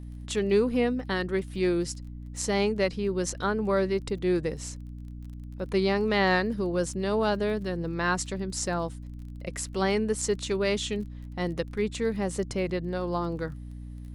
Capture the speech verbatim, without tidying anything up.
She knew him and refused, saying that he was unworthy to do this. But the young man, who was no other than the master himself, explained the situation, and the preacher hesitated no longer.